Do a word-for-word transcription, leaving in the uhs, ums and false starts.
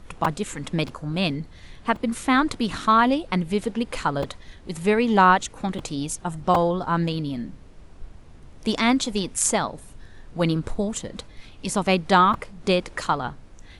by different medical men, have been found to be highly and vividly coloured with very large quantities of bole armenian. The anchovy itself, when imported, is of a dark, dead colour,